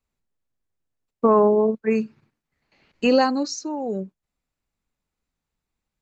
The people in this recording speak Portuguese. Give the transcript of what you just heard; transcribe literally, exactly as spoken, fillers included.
Foi. E lá no sul?